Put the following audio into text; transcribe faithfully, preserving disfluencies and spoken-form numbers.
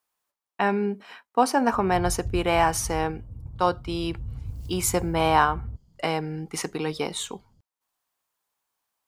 Ε, πώς ενδεχομένως επηρέασε το ότι είσαι μέα ε, τις επιλογές σου?